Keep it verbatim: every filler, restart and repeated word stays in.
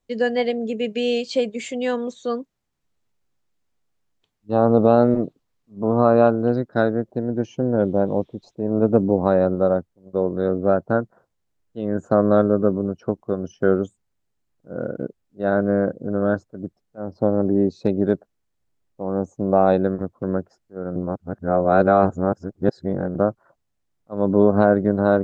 dönerim gibi bir şey düşünüyor musun? Yani ben bu hayalleri kaybettiğimi düşünmüyorum. Ben ot içtiğimde de bu hayaller aklımda oluyor zaten. Ki insanlarla da bunu çok konuşuyoruz. Ee, Yani üniversite bittikten sonra bir işe girip sonrasında ailemi kurmak istiyorum. Ben. Hala hala ağzına geçmiyor da. Ama bu her gün her